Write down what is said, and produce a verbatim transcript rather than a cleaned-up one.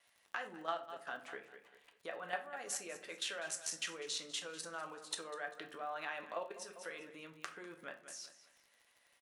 I love the country. Yet whenever I see a picturesque situation chosen on which to erect a dwelling, I am always afraid of the improvements.